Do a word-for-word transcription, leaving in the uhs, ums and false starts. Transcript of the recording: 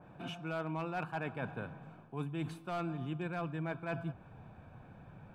ishbilarmonlar harakati, O'zbekiston Liberal Demokratik